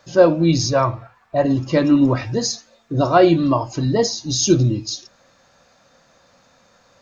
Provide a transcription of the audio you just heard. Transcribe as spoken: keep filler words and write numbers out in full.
Yufa Wiza ar lkanun weḥd-s, dɣa yemmeɣ fell-as, yessuden-itt.